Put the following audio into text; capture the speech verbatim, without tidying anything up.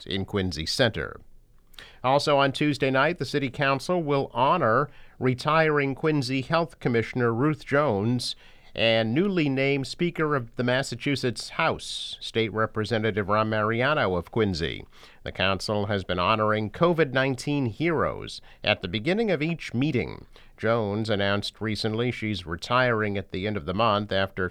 in Quincy Center. Also on Tuesday night, the City Council will honor retiring Quincy Health Commissioner Ruth Jones and newly named Speaker of the Massachusetts House, State Representative Rahm Mariano of Quincy. The council has been honoring COVID nineteen heroes at the beginning of each meeting. Jones announced recently she's retiring at the end of the month after